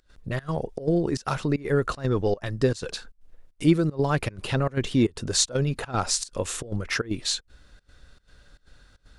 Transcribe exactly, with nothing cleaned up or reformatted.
Now all is utterly irreclaimable and desert. Even the lichen cannot adhere to the stony casts of former trees.